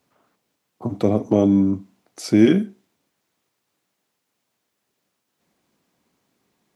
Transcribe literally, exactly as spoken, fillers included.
Und dann hat man C.